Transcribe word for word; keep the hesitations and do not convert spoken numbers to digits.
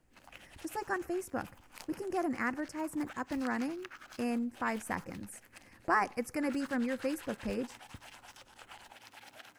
Just like on Facebook, we can get an advertisement up and running in five seconds, but it's going to be from your Facebook page.